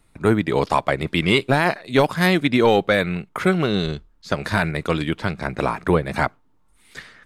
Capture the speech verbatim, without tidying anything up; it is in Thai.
ด้วยวิดีโอต่อไปในปีนี้และยกให้วิดีโอเป็นเครื่องมือสำคัญในกลยุทธ์ทางการตลาดด้วยนะครับ